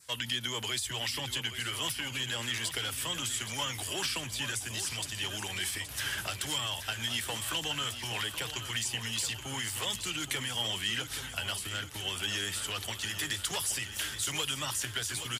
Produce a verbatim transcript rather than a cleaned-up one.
Du Guédo à Bressuire en chantier depuis le vingt février dernier jusqu'à la fin de ce mois. Un gros chantier d'assainissement s'y déroule en effet. À Thouars, un uniforme flambant neuf pour les quatre policiers municipaux et vingt-deux caméras en ville. Un arsenal pour veiller sur la tranquillité des Thouarsais. Ce mois de mars est placé sous le